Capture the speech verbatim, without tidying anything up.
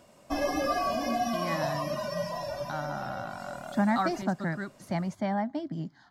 And uh, join our, our Facebook, Facebook group, group, Sammy Stay Alive Baby.